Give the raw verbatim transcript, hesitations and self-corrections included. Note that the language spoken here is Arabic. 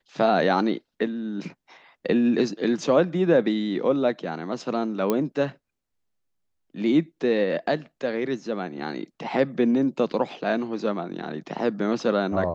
فيعني ال... ال... السؤال دي ده بيقول لك يعني مثلا لو انت لقيت آه، آلة تغيير الزمن، يعني تحب ان انت تروح لانه زمن؟ يعني تحب مثلا انك اه